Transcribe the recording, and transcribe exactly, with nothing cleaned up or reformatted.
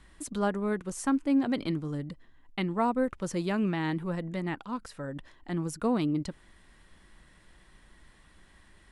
Bludward was something of an invalid, and Robert was a young man who had been at Oxford and was going into